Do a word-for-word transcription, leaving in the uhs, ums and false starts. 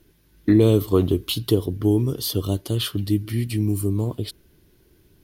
L'œuvre de Peter Bohm se rattache au début du mouvement expressionniste.